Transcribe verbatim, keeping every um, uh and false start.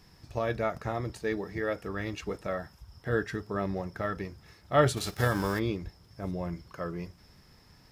applied dot com, and today we're here at the range with our Paratrooper M one carbine. Ours was a Paramarine M one carbine.